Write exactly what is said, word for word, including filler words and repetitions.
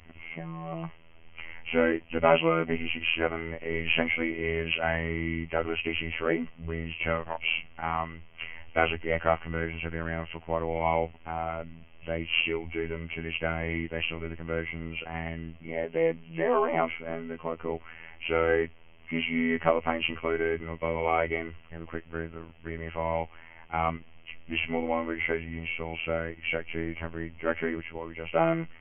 So the Basler B T sixty-seven essentially is a Douglas D C three with turboprops. Um, Basler aircraft conversions have been around for quite a while. Uh, they still do them to this day. They still do the conversions, and yeah, they're they're around and they're quite cool. So gives you colour paints included and blah blah blah. Again, have a quick read of the README file. Um, this is more the one where it shows you the install, so extract to temporary directory, which is what we've just done.